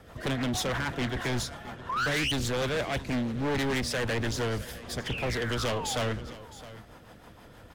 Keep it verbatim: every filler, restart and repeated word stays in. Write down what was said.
looking at them so happy because they deserve it. I can really, really say they deserve such a positive result. So